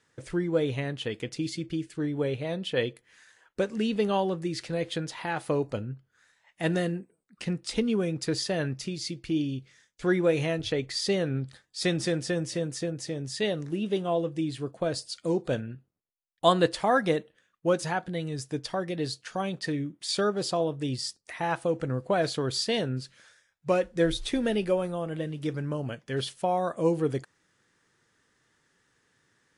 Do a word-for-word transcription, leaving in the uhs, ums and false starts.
a three-way handshake, a T C P three-way handshake, but leaving all of these connections half open, and then continuing to send T C P three-way handshake SYN, SYN, SYN, SYN, SYN, SYN, SYN, SYN, leaving all of these requests open. On the target, what's happening is the target is trying to service all of these half-open requests, or SYNs, but there's too many going on at any given moment. There's far over the